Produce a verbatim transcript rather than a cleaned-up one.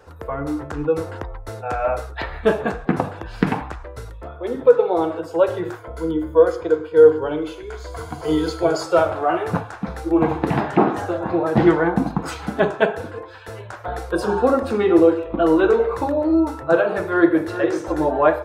foam in them. Uh, when you put them on, it's like you when you first get a pair of running shoes and you just want to start running. You want to start gliding around. It's important to me to look a little cool. I don't have very good taste, but my wife